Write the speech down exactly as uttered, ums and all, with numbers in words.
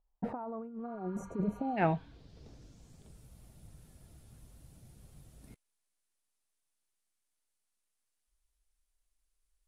the following lines to the file.